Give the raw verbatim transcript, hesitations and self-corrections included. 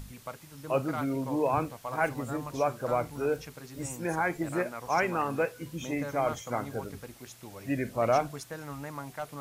adı duyulduğu an herkesin kulak kabarttığı, ismi herkese aynı anda iki şeyi çağrıştıran kadın. Biri para,